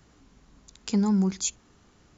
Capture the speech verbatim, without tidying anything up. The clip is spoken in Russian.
кино мультики